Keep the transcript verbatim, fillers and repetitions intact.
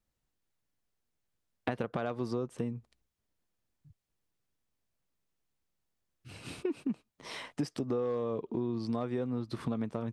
Atrapalhava os outros ainda. Tu estudou os nove anos do fundamental.